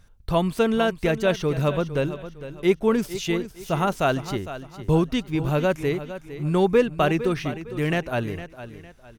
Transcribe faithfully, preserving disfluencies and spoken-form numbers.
थॉम्पसनला त्याच्या शोधाबद्दल एकोणीसशे सहा सालचे भौतिक विभागाचे नोबेल पारितोषिक देण्यात आले.